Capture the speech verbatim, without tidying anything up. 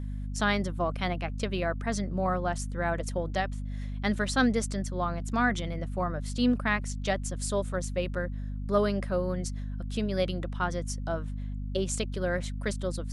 Signs of volcanic activity are present more or less throughout its whole depth, and for some distance along its margin in the form of steam cracks, jets of sulfurous vapor, blowing cones, accumulating deposits of acicular crystals of